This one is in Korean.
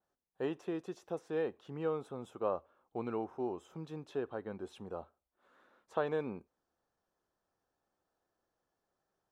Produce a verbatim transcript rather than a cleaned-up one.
에이치에이치 치타스의 김희연 선수가 오늘 오후 숨진 채 발견됐습니다. 사인은